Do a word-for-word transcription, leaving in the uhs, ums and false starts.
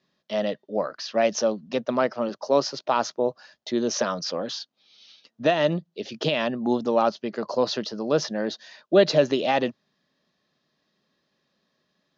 and it works, right? So get the microphone as close as possible to the sound source. Then, if you can, move the loudspeaker closer to the listeners, which has the added